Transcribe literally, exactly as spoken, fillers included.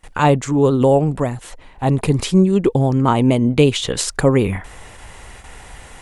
I drew a long breath and continued on my mendacious career.